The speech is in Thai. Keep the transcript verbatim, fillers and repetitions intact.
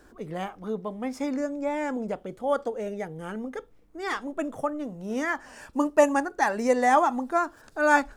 อีกแล้วคือมันไม่ใช่เรื่องแย่มึงอย่าไปโทษตัวเองอย่างนั้นมึงก็เนี่ยมึงเป็นคนอย่างเงี้ยมึงเป็นมาตั้งแต่เรียนแล้วอ่ะมึงก็อะไร